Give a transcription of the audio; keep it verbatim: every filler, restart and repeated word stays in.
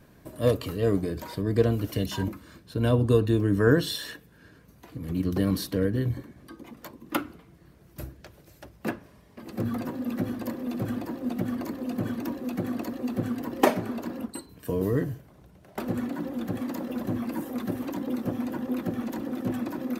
Okay, there we're good. So we're good on detention. So now we'll go do reverse. Get my needle down started. Forward.